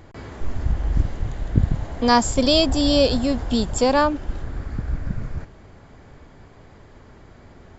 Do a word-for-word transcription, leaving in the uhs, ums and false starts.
наследие юпитера